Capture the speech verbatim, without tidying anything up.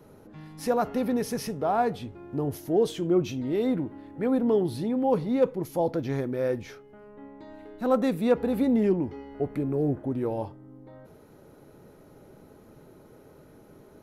Se ela teve necessidade, não fosse o meu dinheiro, meu irmãozinho morria por falta de remédio. Ela devia preveni-lo, opinou o Curió.